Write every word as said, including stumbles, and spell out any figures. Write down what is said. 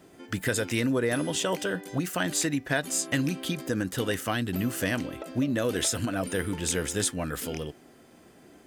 Because at the Inwood Animal Shelter, we find city pets and we keep them until they find a new family. We know there's someone out there who deserves this wonderful little